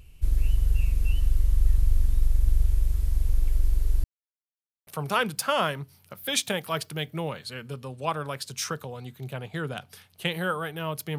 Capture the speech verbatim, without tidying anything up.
From time to time, a fish tank likes to make noise. The, the water likes to trickle, and you can kind of hear that. Can't hear it right now. It's being